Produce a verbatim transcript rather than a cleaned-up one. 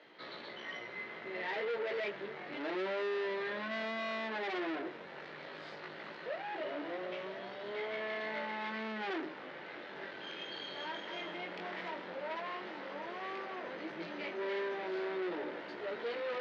Mira, algo huele aquí.